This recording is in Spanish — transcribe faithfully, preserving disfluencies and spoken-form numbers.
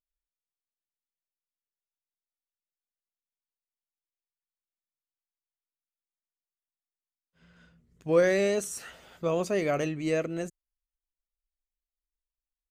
Pues vamos a llegar el viernes.